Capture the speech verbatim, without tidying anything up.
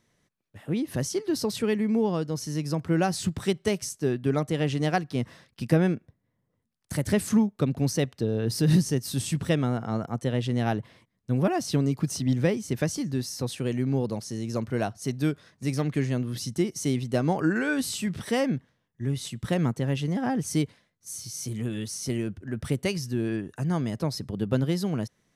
Ben oui, facile de censurer l'humour euh, dans ces exemples-là, sous prétexte de l'intérêt général qui est, qui est quand même très très flou comme concept, euh, ce, cette, ce suprême in, in, intérêt général. Donc voilà, si on écoute Sybille Veil, c'est facile de censurer l'humour dans ces exemples-là. Ces deux exemples que je viens de vous citer, c'est évidemment le suprême, le suprême intérêt général. C'est, c'est, c'est, le, c'est le, le prétexte de « Ah non, mais attends, c'est pour de bonnes raisons là ».